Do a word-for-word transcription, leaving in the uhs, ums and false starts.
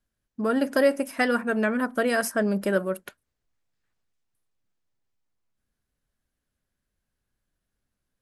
بقولك طريقتك حلوة، احنا بنعملها بطريقة اسهل من كده برضو.